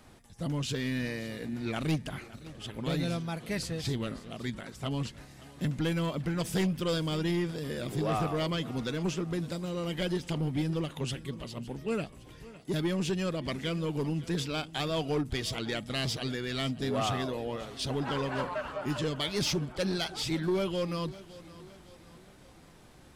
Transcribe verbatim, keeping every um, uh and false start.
Estamos en La Rita, ¿os acordáis? De los Marqueses. Sí, bueno, La Rita. Estamos en pleno en pleno centro de Madrid eh, haciendo wow. este programa, y como tenemos el ventanal a la calle, estamos viendo las cosas que pasan por fuera. Y había un señor aparcando con un Tesla, ha dado golpes al de atrás, al de delante, wow. no sé qué, se ha vuelto loco. Y he dicho, ¿para qué es un Tesla si luego no